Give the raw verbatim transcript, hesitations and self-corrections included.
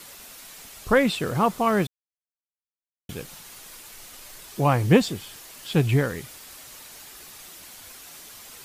Pray, sir, how far is it? Why, missus, said Jerry,